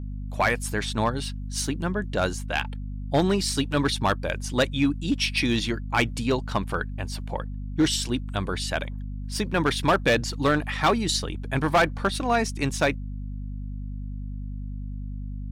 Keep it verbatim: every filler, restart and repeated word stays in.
quiets their snores, Sleep Number does that. Only Sleep Number smart beds let you each choose your ideal comfort and support, your Sleep Number setting. Sleep Number smart beds learn how you sleep and provide personalized insight